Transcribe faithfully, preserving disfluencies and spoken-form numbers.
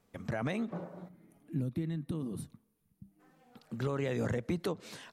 Siempre amén. Lo tienen todos. Gloria a Dios. Repito,